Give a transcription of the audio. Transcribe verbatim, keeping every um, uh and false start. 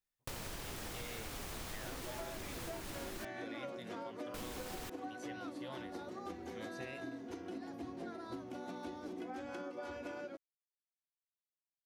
y no controlo mis emociones. No sé.